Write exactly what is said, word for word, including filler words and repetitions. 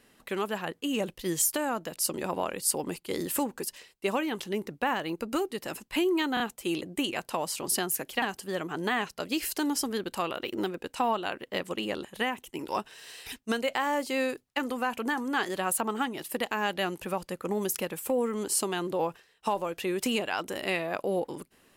På grund av det här elprisstödet som ju har varit så mycket i fokus, det har egentligen inte bäring på budgeten, för pengarna till det tas från Svenska kraftnät via de här nätavgifterna som vi betalar in när vi betalar eh, vår elräkning då. Men det är ju ändå värt att nämna i det här sammanhanget, för det är den privatekonomiska reform som ändå har varit prioriterad eh, och